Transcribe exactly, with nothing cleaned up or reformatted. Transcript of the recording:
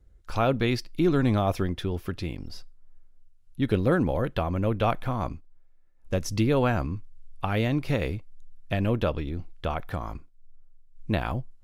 cloud-based e-learning authoring tool for teams. You can learn more at domino dot com. That's D O M I N K N O W dot com. Now,